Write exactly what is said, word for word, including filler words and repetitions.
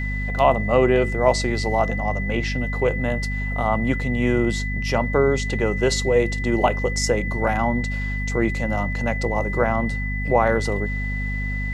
Like automotive, they're also used a lot in automation equipment. Um, you can use jumpers to go this way to do, like, let's say ground, to where you can um, connect a lot of ground wires over.